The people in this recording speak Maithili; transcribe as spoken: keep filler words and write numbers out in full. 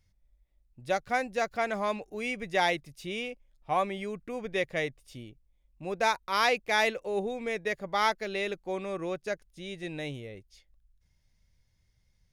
जखन जखन हम ऊबि जाइत छी हम यूट्यूब देखैत छी, मुदा आइ काल्हि ओहूमे देखबाक लेल कोनो रोचक चीज नहि अछि।